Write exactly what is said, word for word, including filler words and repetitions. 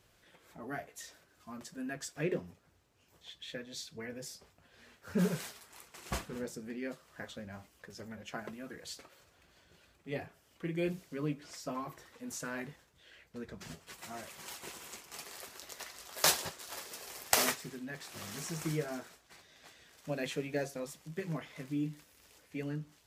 All right, on to the next item. Should I just wear this for the rest of the video? Actually, no, because I'm going to try on the other stuff. Yeah, pretty good. Really soft inside. Really comfortable. All right. On to the next one. This is the uh, one I showed you guys that was a bit more heavy feeling.